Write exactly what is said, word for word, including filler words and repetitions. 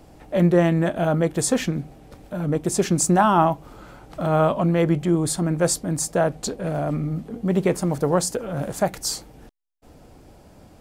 and then uh, make decision, uh, make decisions now uh, on maybe do some investments that um, mitigate some of the worst uh, effects.